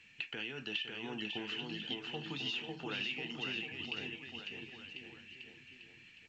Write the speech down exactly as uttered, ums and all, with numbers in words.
Période d'achèvement du conflit, ils font position pour la légalité républicaine.